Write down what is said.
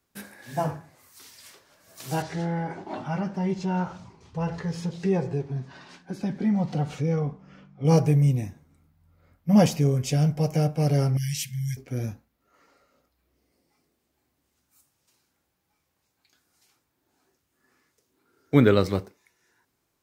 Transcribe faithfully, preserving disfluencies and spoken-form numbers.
Da. Dacă arăt aici, parcă se pierde. Ăsta e primul trofeu luat de mine. Nu mai știu în ce an, poate apare anul aici și mă uit pe... Unde l-ați luat?